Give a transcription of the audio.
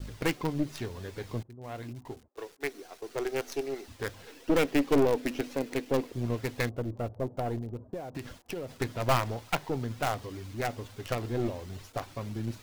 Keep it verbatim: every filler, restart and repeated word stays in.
precondizione per continuare l'incontro mediato dalle Nazioni Unite. Durante i colloqui c'è sempre qualcuno che tenta di far saltare i negoziati, ce lo aspettavamo, ha commentato l'inviato speciale dell'ONU Staffan de Mistura.